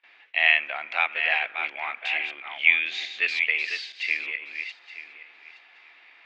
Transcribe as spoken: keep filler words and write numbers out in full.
And on top of that, we want to use this space to